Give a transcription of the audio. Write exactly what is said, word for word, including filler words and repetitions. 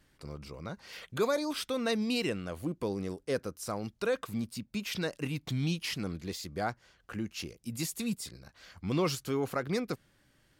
Джона, говорил, что намеренно выполнил этот саундтрек в нетипично ритмичном для себя ключе. И действительно, множество его фрагментов